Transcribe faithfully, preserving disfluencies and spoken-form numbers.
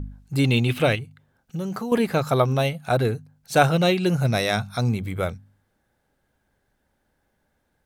दिनैनिफ्राय, नोंखौ रैखा खालामनाय आरो जाहोनाय-लोंहोनाया आंनि बिबान।